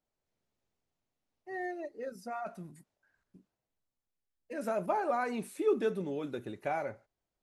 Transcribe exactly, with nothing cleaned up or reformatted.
É, exato. Exato. Vai lá, enfia o dedo no olho daquele cara.